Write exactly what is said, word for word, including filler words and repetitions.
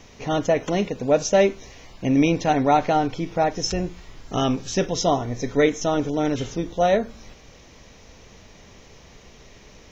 contact link at the website. In the meantime, rock on, keep practicing. Um, simple song. It's a great song to learn as a flute player.